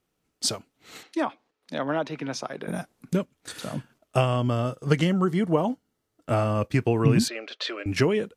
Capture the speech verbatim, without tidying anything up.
So, yeah. Yeah, we're not taking a side in it. Nope. So, um, uh, the game reviewed well. Uh, people really mm-hmm. seemed to enjoy it.